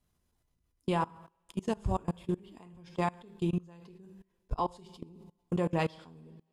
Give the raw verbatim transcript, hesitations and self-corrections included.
Ja, dies erfordert natürlich eine verstärkte gegenseitige Beaufsichtigung und der Gleichrangigen.